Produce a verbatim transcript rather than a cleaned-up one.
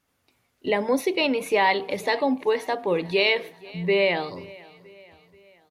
La música inicial está compuesta por Jeff Beal.